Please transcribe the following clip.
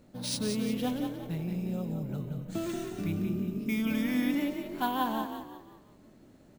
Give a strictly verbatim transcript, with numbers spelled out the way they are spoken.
虽然没有楼碧绿的海，